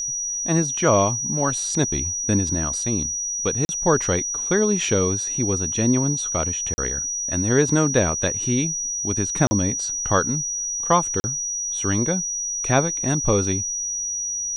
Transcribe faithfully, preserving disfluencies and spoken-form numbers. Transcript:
and his jaw more snippy than is now seen. But his portrait clearly shows he was a genuine Scottish Terrier, and there is no doubt that he, with his kennelmates Tartan, Crofter, Syringa, Cavac, and Posey,